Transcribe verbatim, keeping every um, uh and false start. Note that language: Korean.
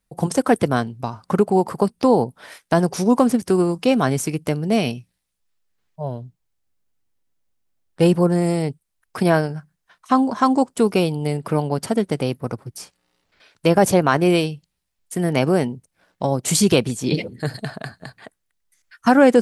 검색할 때만 봐. 그리고 그것도 나는 구글 검색도 꽤 많이 쓰기 때문에, 어, 네이버는 그냥 한, 한국 쪽에 있는 그런 거 찾을 때 네이버를 보지. 내가 제일 많이 쓰는 앱은, 어, 주식 앱이지. 하루에도